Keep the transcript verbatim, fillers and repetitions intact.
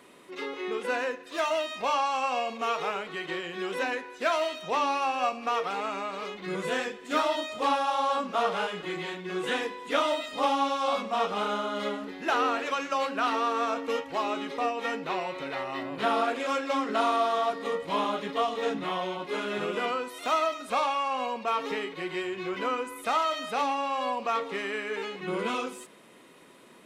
Nous étions trois marins, guégués, nous étions trois marins. Nous étions trois marins, guégués, nous étions trois marins. Là, les relons, là, tous trois du port de Nantes, là. Là, les relons, là, tous trois du port de Nantes. Nous nous sommes embarqués, guégués, nous nous sommes embarqués. Nous nous